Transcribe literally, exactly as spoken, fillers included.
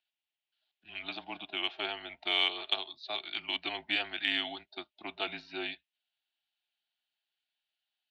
إمم، لازم برضه تبقى فاهم أنت أ س اللي قدّامك بيعمل إيه وأنت ترُد عليه إزاي.